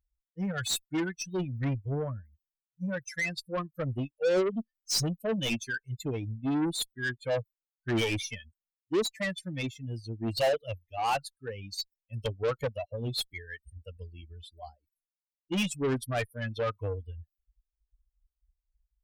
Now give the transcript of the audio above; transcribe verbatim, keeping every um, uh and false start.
They are spiritually reborn. They are transformed from the old sinful nature into a new spiritual creation. This transformation is the result of God's grace and the work of the Holy Spirit in the believer's life. These words, my friends, are golden.